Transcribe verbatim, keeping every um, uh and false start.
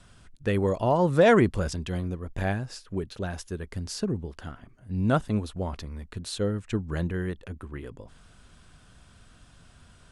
They were all very pleasant during the repast, which lasted a considerable time. Nothing was wanting that could serve to render it agreeable.